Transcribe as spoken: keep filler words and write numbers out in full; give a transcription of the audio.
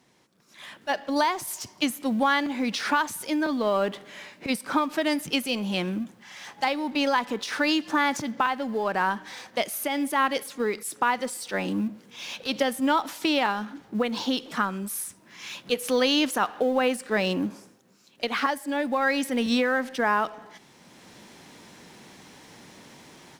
But blessed is the one who trusts in the Lord, whose confidence is in him. They will be like a tree planted by the water that sends out its roots by the stream. It does not fear when heat comes. Its leaves are always green. It has no worries in a year of drought.